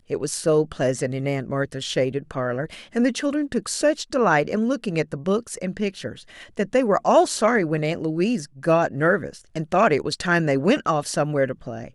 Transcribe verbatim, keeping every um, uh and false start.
It was so pleasant in Aunt Martha's shaded parlor, and the children took such delight in looking at the books and pictures that they were all sorry when Aunt Louise got nervous and thought it was time they went off somewhere to play.